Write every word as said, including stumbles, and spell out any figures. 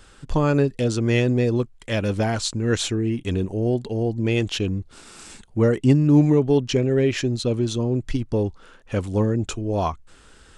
upon it as a man may look at a vast nursery in an old, old mansion where innumerable generations of his own people have learned to walk.